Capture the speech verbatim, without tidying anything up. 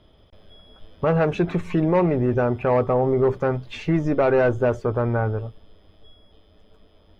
من همیشه تو فیلم ها می دیدم که آدم ها می گفتن چیزی برای از دست دادن ندارم.